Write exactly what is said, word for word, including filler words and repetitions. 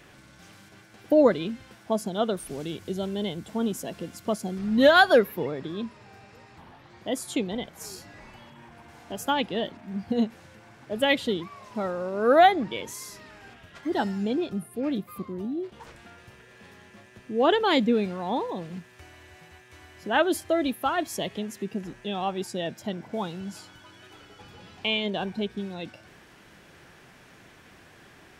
forty plus another forty is a minute and twenty seconds plus another forty. That's two minutes. That's not good. That's actually horrendous. Wait, a minute and forty-three? What am I doing wrong? So that was thirty-five seconds because, you know, obviously I have ten coins. And I'm taking, like...